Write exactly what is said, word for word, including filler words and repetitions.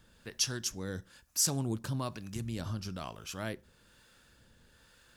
at church where someone would come up and give me a hundred dollars, right?